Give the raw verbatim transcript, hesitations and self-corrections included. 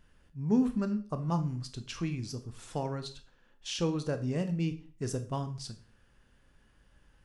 Movement amongst the trees of a forest shows that the enemy is advancing.